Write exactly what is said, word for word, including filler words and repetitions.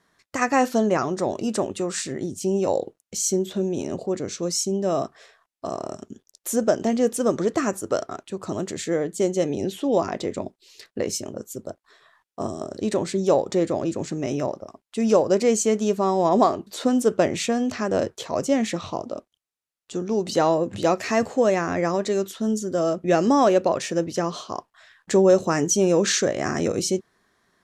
大概分两种，一种就是已经有新村民或者说新的呃资本，但这个资本不是大资本啊，就可能只是建建民宿啊这种类型的资本。呃，一种是有这种，一种是没有的。就有的这些地方，往往村子本身它的条件是好的，就路比较比较开阔呀，然后这个村子的原貌也保持的比较好，周围环境有水啊，有一些